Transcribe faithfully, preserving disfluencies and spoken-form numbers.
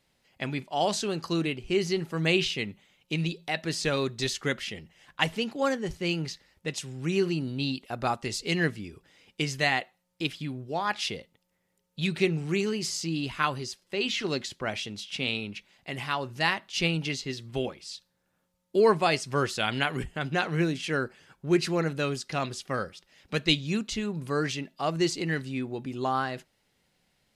And we've also included his information in the episode description. I think one of the things that's really neat about this interview is that if you watch it, you can really see how his facial expressions change and how that changes his voice, or vice versa. I'm not, I'm not really sure which one of those comes first, but the YouTube version of this interview will be live